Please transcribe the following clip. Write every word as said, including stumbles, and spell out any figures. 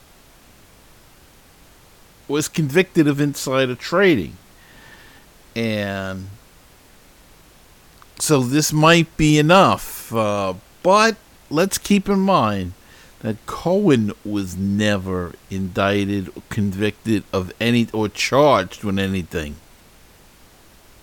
was convicted of insider trading. And so this might be enough. Uh, but let's keep in mind that Cohen was never indicted or convicted of any or charged with anything.